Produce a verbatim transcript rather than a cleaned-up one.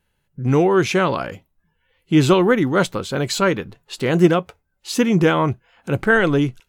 Nor shall I. He is already restless and excited, standing up, sitting down, and apparently